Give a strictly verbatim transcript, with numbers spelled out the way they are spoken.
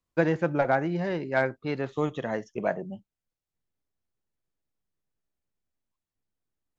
अगर ये सब लगा रही है या फिर सोच रहा है इसके बारे में?